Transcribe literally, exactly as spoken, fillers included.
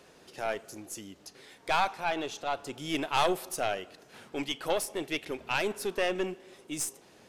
sieht, gar keine Strategien aufzeigt, um die Kostenentwicklung einzudämmen, ist